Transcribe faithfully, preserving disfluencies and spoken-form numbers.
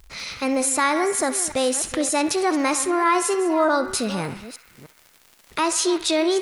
and the silence of space presented a mesmerizing world to him. As he journeyed